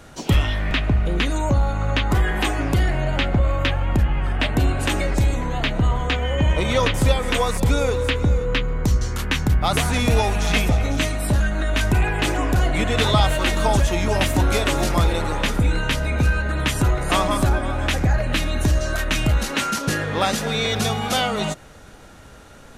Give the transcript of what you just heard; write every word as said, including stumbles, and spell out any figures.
And you are unforgettable. I need to get you alone. Hey yo, Terry, what's good? I see you, O G. You did a lot for the culture. You unforgettable, my nigga. Uh-huh. Like we in the marriage.